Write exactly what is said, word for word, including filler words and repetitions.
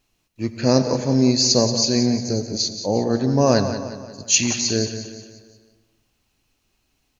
"You can't offer me something that is already mine," the chief said.